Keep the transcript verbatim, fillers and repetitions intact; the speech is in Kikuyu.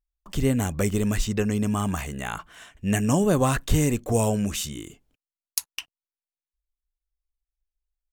kire namba igĩrĩ macindano-inĩ ma mahenya na nowe wa kerĩ kwao mũciĩ.